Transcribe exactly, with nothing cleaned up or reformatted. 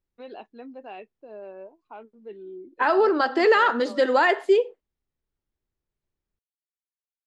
الافلام بتاعت حرب ال اول ما طلع، مش دلوقتي